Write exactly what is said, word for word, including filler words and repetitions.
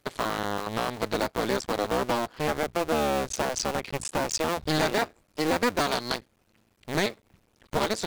un membre de la police, whatever. Bon, il n'avait pas de sa, son accréditation. Il l'avait, il l'avait dans la main. Mais pour aller sur